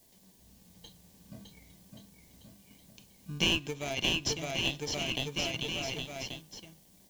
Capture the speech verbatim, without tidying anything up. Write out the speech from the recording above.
Да и говорите, говорите, говорите, говорите.